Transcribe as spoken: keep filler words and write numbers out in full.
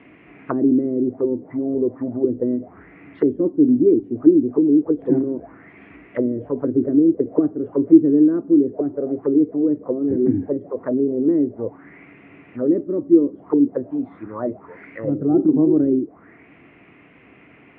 Parimeri sono più uno più due tre, sei sotto di dieci, quindi comunque sono, eh, sono praticamente quattro sconfitte del Napoli e quattro vittorie tue con lo stesso cammino in mezzo. Non è proprio scontatissimo, ecco. Eh, tra l'altro qua vorrei